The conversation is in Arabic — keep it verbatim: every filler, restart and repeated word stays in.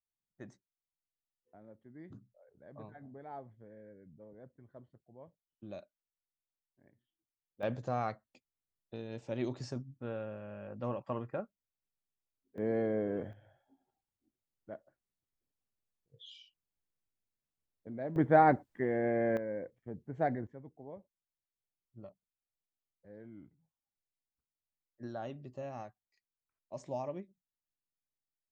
ابتدي. انا ابتدي. اللعيب اه. بتاعك بيلعب في الدوريات الخمسة الكبرى؟ لا. ماشي. اللعيب بتاعك آه، فريقه كسب آه، دوري ابطال قبل كده؟ إيه... لا. ماشي. اللعيب بتاعك آه، في التسع جنسيات الكبار؟ لا. ال... اللعيب بتاعك اصله عربي؟